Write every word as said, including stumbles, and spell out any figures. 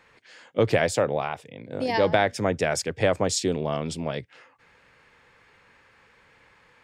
Okay, I started laughing. And yeah. I go back to my desk. I pay off my student loans. I'm like,